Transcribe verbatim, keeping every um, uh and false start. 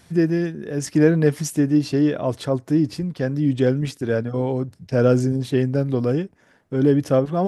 dedi eskilerin nefis dediği şeyi alçalttığı için kendi yücelmiştir. Yani o, o terazinin şeyinden dolayı öyle bir tavır. Ama